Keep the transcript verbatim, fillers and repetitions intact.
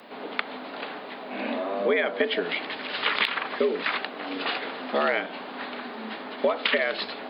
We have pictures. Cool. All right. What test